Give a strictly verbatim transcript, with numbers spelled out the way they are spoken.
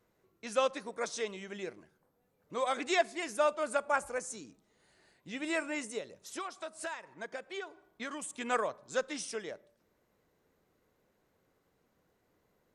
из золотых украшений ювелирных. Ну, а где весь золотой запас России? Ювелирные изделия. Все, что царь накопил, и русский народ за тысячу лет.